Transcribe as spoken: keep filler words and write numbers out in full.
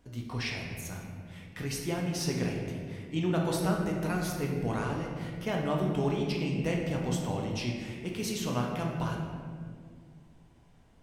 di coscienza, cristiani segreti, in una costante transtemporale che hanno avuto origine in tempi apostolici e che si sono accampati